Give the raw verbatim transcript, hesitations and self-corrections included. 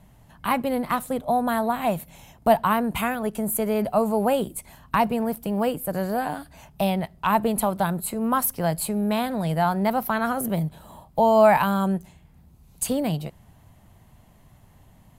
I've been an athlete all my life, but I'm apparently considered overweight. I've been lifting weights, da, da, da, and I've been told that I'm too muscular, too manly, that I'll never find a husband. Or um, teenagers.